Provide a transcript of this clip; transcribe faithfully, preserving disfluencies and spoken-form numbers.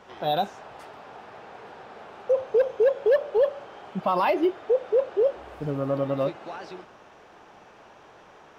Pera. Não fala mais? Foi quase um...